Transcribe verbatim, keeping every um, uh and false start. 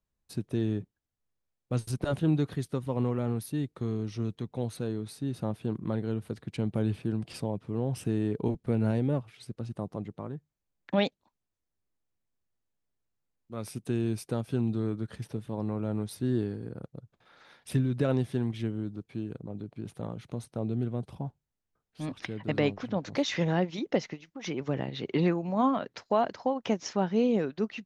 C'était bah, c'était un film de Christopher Nolan aussi que je te conseille aussi. C'est un film, malgré le fait que tu n'aimes pas les films qui sont un peu longs, c'est Oppenheimer. Je sais pas si tu as entendu parler. Oui, Bah, c'était c'était un film de, de Christopher Nolan aussi. Et, euh, c'est le dernier film que j'ai vu depuis, euh, bah, depuis c'était un- je pense que c'était en deux mille vingt-trois. C'est mm. sorti il y a Eh deux ben ans, écoute, je en tout cas, pense. je suis ravie parce que du coup, j'ai voilà, j'ai j'ai au moins trois, trois ou quatre soirées euh,